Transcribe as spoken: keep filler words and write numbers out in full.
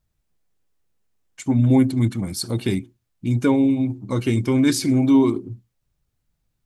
Tipo, muito, muito mais. Ok. Então, ok. Então, nesse mundo.